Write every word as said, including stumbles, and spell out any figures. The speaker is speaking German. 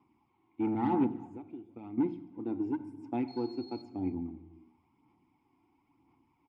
Die Narbe ist sattelförmig oder besitzt zwei kurze Verzweigungen.